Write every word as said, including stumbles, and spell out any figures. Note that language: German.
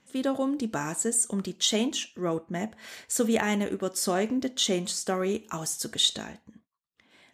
wiederum die Basis, um die Change Roadmap sowie eine überzeugende Change Story auszugestalten.